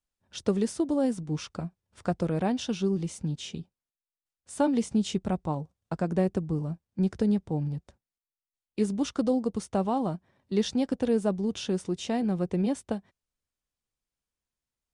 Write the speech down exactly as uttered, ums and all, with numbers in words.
что в лесу была избушка, в которой раньше жил лесничий. Сам лесничий пропал, а когда это было, никто не помнит. Избушка долго пустовала, лишь некоторые заблудшие случайно в это место